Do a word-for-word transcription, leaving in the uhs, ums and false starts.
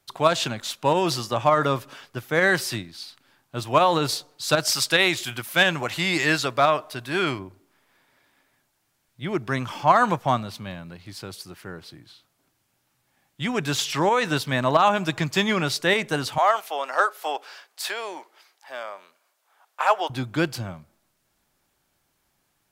This question exposes the heart of the Pharisees, as well as sets the stage to defend what he is about to do. You would bring harm upon this man, that he says to the Pharisees. You would destroy this man, allow him to continue in a state that is harmful and hurtful to him. I will do good to him.